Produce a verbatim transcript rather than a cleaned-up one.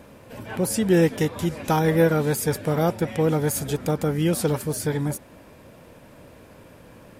Possibile che Kid Tiger avesse sparato e poi l'avesse gettata via o se la fosse rimessa?